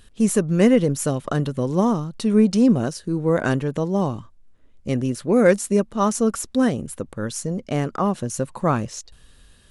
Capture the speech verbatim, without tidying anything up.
He submitted himself under the law to redeem us who were under the law. In these words, the apostle explains the person and office of Christ.